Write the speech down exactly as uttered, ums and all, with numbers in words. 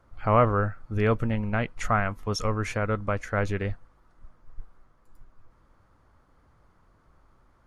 However, the opening night triumph was overshadowed by tragedy.